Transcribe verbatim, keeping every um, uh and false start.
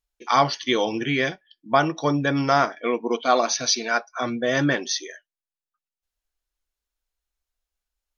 Àustria-Hongria van condemnar el brutal assassinat amb vehemència.